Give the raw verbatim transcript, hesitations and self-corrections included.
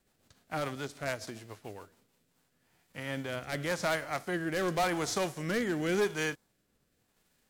out of this passage before. And uh, I guess I, I figured everybody was so familiar with it that